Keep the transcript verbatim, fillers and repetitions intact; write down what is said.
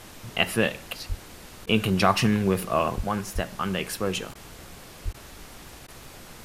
effect in conjunction with a one-step underexposure.